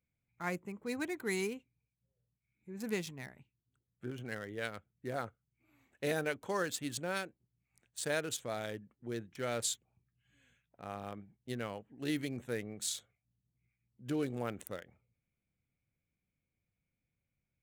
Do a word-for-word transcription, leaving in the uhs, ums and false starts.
I think we would agree he was a visionary. Visionary, yeah, yeah. And, of course, he's not satisfied with just, um, you know, leaving things, doing one thing.